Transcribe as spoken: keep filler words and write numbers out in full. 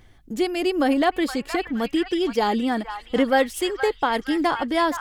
जे मेरी महिला प्रशिक्षक मती धीरजै आह्लियां न, रिवर्सिंग ते पार्किंग दा अभ्यास करने च।